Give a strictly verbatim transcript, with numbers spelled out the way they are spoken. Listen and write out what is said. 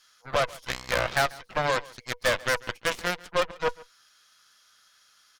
What's the uh, House of Lords to get that repetition?